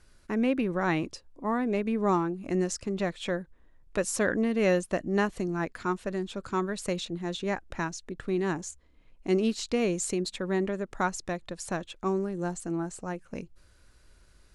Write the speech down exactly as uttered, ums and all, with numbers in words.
I may be right, or I may be wrong in this conjecture, but certain it is that nothing like confidential conversation has yet passed between us, and each day seems to render the prospect of such only less and less likely.